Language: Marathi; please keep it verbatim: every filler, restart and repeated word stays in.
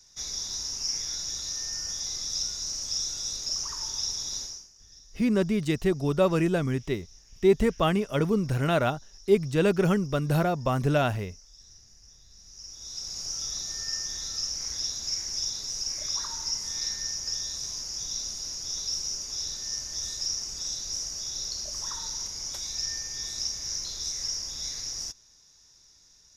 ही नदी जेथे गोदावरीला मिळते, तेथे पाणी अडवून धरणारा एक जलग्रहण बंधारा बांधला आहे.